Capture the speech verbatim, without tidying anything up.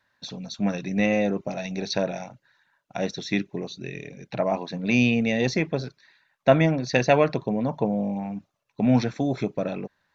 una suma de dinero para ingresar a, a estos círculos de, de trabajos en línea y así, pues también se, se ha vuelto como, ¿no? Como, como un refugio para los,